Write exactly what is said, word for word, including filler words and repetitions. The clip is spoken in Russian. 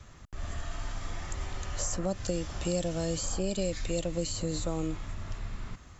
сваты первая серия первый сезон